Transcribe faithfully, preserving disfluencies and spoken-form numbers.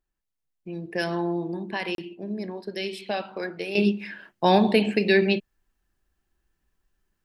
Então, não parei um minuto desde que eu acordei. Ontem fui dormir